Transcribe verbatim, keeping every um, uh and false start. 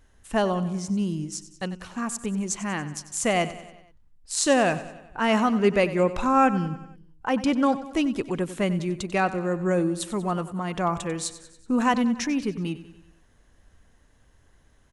fell on his knees, and clasping his hands, said, "Sir, I humbly beg your pardon. I did not think it would offend you to gather a rose for one of my daughters, who had entreated me